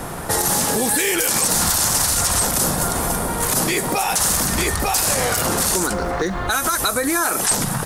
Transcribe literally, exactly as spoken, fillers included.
¡Fusílenlo! ¡Disparen! ¡Disparen! Comandante. ¡A, a pelear!